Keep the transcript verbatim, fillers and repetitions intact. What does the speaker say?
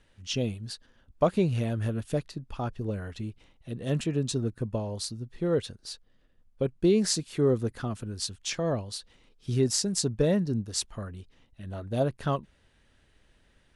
James, Buckingham had affected popularity and entered into the cabals of the Puritans. But being secure of the confidence of Charles, he had since abandoned this party, and on that account